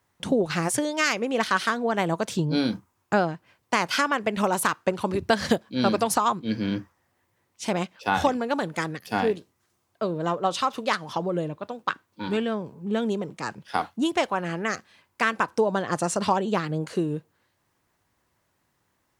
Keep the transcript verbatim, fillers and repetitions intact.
ถูกหาซื้อง่ายไม่มีราคาค่างวดอะไรเราก็ทิ้งเออแต่ถ้ามันเป็นโทรศัพท์เป็นคอมพิวเตอร์เราก็ต้องซ่อมใช่ไหมคนมันก็เหมือนกันอ่ะคือเออเราเราชอบทุกอย่างของเขาหมดเลยเราก็ต้องปรับด้วยเรื่องเรื่องนี้เหมือนกันยิ่งไปกว่านั้นอ่ะการปรับตัวมันอาจจะสะท้อนอีกอย่างนึงคือ